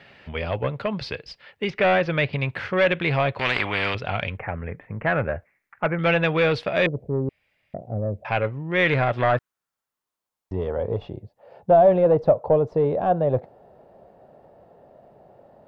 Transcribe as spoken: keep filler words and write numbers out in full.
We are One Composites. These guys are making incredibly high quality wheels out in Kamloops in Canada. I've been running their wheels for over two years and they've had a really hard life. Zero issues. Not only are they top quality and they look